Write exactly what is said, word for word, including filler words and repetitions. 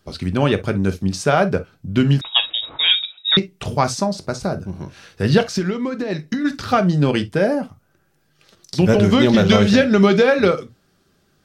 Parce qu'évidemment, il y a près de neuf mille S A D, deux mille et trois cents SPASAD. Mmh. C'est-à-dire que c'est le modèle ultra minoritaire dont on veut qu'il devienne le modèle